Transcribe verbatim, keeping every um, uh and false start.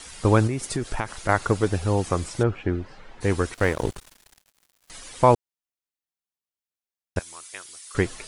But when these two packed back over the hills on snowshoes, they were trailed. Follow them on Antler Creek.